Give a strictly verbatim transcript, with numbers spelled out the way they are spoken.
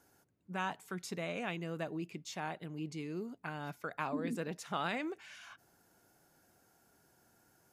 that for today. I know that we could chat, and we do, uh, for hours at a time.